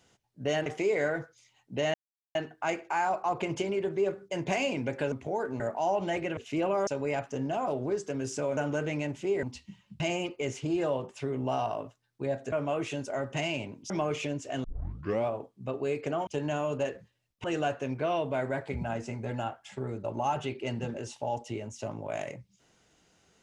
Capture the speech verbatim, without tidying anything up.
then fear, then I, I'll, I'll continue to be in pain because important or all negative feelers. So we have to know wisdom is so done living in fear. Pain is healed through love. We have to, emotions are pain, emotions and grow, but we can only know that only let them go by recognizing they're not true. The logic in them is faulty in some way.